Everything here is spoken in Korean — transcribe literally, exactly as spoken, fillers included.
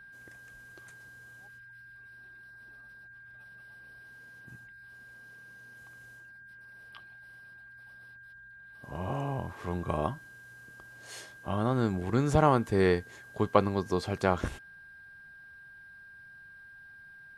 아, 그런가? 아, 나는 모르는 사람한테 고백받는 것도 살짝